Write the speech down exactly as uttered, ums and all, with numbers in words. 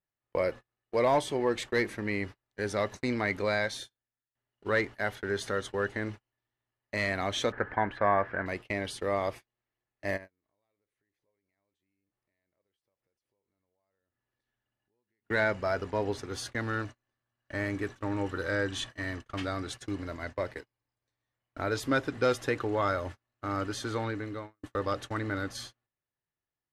But what also works great for me is I'll clean my glass right after this starts working, and I'll shut the pumps off and my canister off, and grabbed by the bubbles of the skimmer and get thrown over the edge and come down this tube into my bucket. Now this method does take a while. Uh, this has only been going for about twenty minutes.